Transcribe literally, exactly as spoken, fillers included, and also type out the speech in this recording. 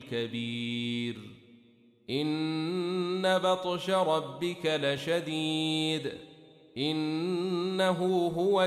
كبير إن بطش ربك لشديد إنه هو